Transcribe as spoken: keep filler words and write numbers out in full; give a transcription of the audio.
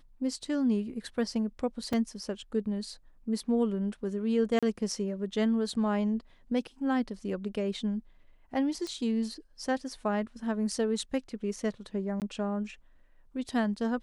Miss Tilney, expressing a proper sense of such goodness, Miss Morland, with the real delicacy of a generous mind, making light of the obligation, and Missus Hughes, satisfied with having so respectably settled her young charge, returned to her